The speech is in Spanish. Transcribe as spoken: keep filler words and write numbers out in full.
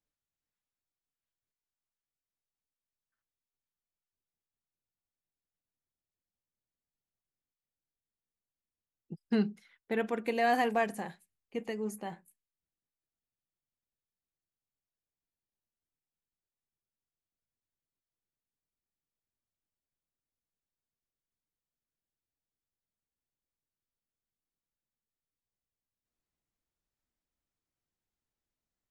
Pero ¿por qué le vas al Barça? ¿Qué te gusta?